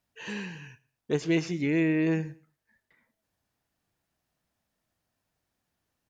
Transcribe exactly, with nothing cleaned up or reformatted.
Biasa-biasa je.